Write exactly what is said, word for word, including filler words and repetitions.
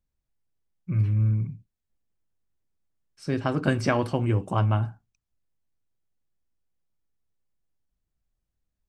嗯，所以它是跟交通有关吗？